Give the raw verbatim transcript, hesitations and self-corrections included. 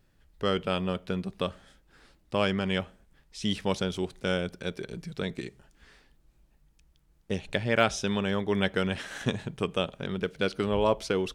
pöytään noiden tota, Taimen ja Sihvosen suhteen, että et, et jotenkin ehkä heräsi semmoinen jonkunnäköinen, tota, en tiedä pitäisikö sanoa lapseus